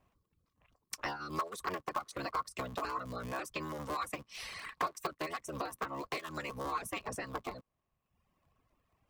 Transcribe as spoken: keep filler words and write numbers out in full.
Mä uskon, että kaksituhattakaksikymmentä tulee olemaan myöskin mun vuosi. kaksituhattayhdeksäntoista on ollut elämäni vuosi ja sen takia